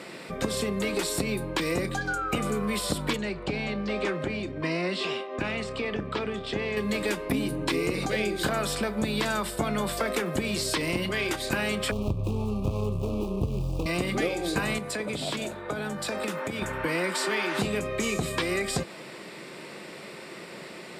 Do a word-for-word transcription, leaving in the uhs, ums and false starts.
Pussy nigga see big. Even we spin again, nigga rematch. I ain't scared to go to jail, nigga beat it. Cops lock me out for no fucking reason. I ain't tryna do no and I ain't talking shit, but I'm talking big racks. Nigga big facts.